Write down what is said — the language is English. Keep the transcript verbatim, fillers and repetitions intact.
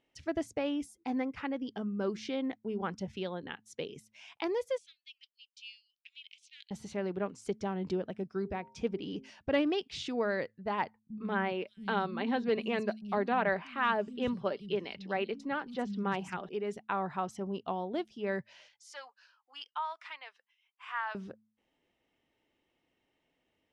for the space and then kind of the emotion we want to feel in that space. And this is something that we do. I mean, it's not necessarily, we don't sit down and do it like a group activity, but I make sure that my, um, my husband and our daughter have input in it, right? It's not just my house. It is our house and we all live here. So we all kind of have